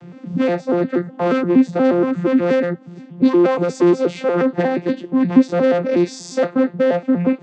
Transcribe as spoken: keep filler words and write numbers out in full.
Gas electric artery style refrigerator. You notice it's a short package when you still have a separate bathroom.